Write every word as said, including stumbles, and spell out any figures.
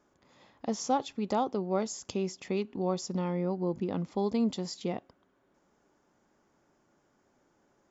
As such, we doubt the worst-case trade war scenario will be unfolding just yet.